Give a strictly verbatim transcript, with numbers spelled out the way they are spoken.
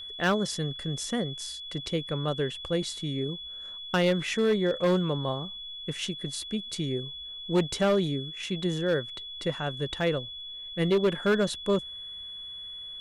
Allison consents to take a mother's place to you. I am sure your own mamma, if she could speak to you, would tell you she deserved to have the title, and it would hurt us both